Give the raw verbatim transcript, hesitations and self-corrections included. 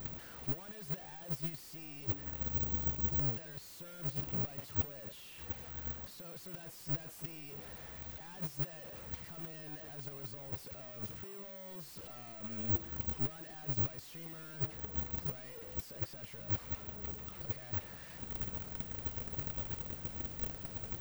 One is the ads you see that are served by Twitch. So, so that's that's the ads that come in as a result of pre-rolls, um, run ads by streamer, right, et cetera. Okay.